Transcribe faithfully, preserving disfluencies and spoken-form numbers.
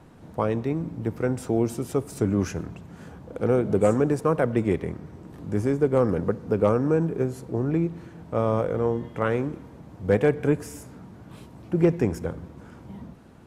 finding different sources of solutions. You know, the government is not abdicating. This is the government, but the government is only uh, you know trying better tricks to get things done.